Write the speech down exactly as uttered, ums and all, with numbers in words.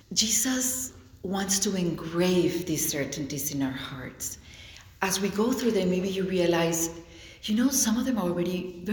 Jesus wants to engrave these certainties in our hearts. As we go through them, maybe you realize, you know, some of them are already